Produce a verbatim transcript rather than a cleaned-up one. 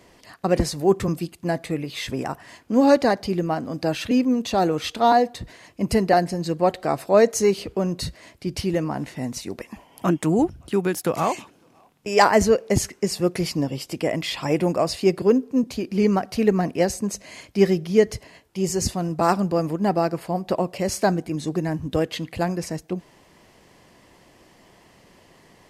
Aber das Votum wiegt natürlich schwer. Nur heute hat Thielemann unterschrieben, Czarlo strahlt, Intendantin Sobotka freut sich und die Thielemann-Fans jubeln. Und du? Jubelst du auch? Ja, also es ist wirklich eine richtige Entscheidung aus vier Gründen. Thielemann erstens dirigiert dieses von Barenboim wunderbar geformte Orchester mit dem sogenannten deutschen Klang, das heißt